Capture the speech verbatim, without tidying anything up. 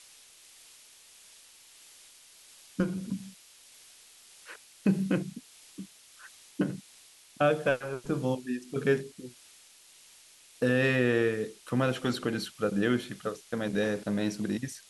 Ah, cara, é muito bom ver isso, porque tipo, é, foi uma das coisas que eu disse para Deus, e para você ter uma ideia também sobre isso.